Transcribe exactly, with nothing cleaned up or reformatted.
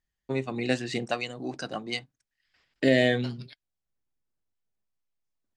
mi familia se sienta bien a gusto también. Em,